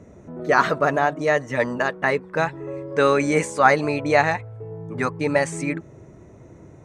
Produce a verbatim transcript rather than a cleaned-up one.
क्या बना दिया झंडा टाइप का। तो ये सॉइल मीडिया है जो कि मैं सीड